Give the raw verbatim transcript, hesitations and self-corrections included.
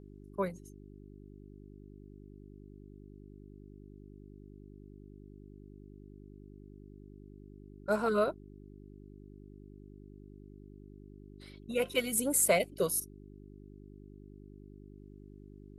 coisas. Aham. E aqueles insetos